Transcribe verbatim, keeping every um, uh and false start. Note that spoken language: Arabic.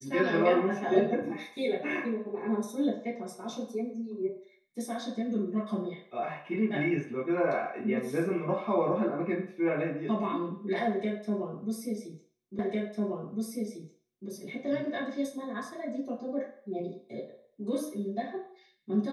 فعلا بجد ه- هحكي لك هحكي لك والله انا اصلا لفيتها، اصل عشرة ايام دي، تسعة عشرة ايام دول رقم يعني. اه احكي لي لا بليز لو كده، يعني بص، لازم نروحها واروح الاماكن اللي انت بتقولي عليها ديت. طبعا لا بجد طبعا، بص يا سيدي، بجد طبعا بص يا سيدي، بص الحته اللي انا كنت قاعده فيها اسمها العسله، دي تعتبر يعني آه، جزء من دهب،